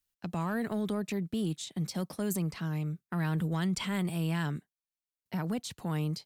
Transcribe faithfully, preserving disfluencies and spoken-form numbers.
a bar in Old Orchard Beach until closing time around one ten a.m., at which point